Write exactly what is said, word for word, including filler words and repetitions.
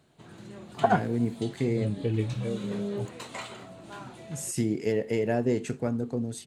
Ah, Winnie Pooh que Gran película. sí, era, era de hecho cuando conocí